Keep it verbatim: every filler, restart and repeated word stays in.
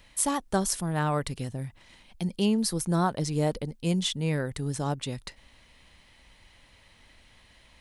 sat thus for an hour together, and Eames was not as yet an inch nearer to his object.